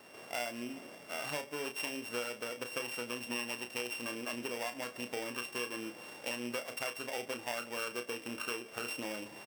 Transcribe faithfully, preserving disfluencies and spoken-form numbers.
um, help really change the, the, the face of engineering education and, and get a lot more people interested in, in the types of open hardware that they can create personally.